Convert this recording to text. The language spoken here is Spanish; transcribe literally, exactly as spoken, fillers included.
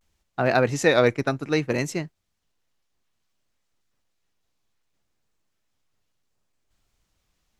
A ver, a ver si se, a ver qué tanto es la diferencia.